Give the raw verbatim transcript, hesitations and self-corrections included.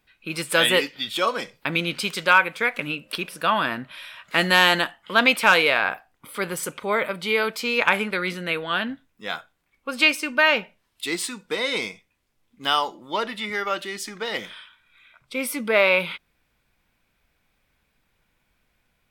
He just does it. You show me. I mean, you teach a dog a trick and he keeps going. And then, let me tell you, for the support of G O T, I think the reason they won yeah. was J-Sub-Bay. J-Sub-Bay. Now, what did you hear about J-Sub-Bay? J-Sub-Bay.